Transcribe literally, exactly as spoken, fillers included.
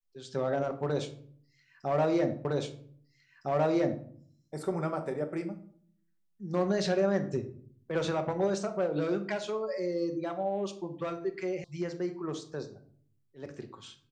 Entonces usted va a ganar por eso. Ahora bien, por eso. Ahora bien, ¿Es como una materia prima? no necesariamente, pero se la pongo de esta, pues, le doy un caso, eh, digamos, puntual de que diez vehículos Tesla eléctricos.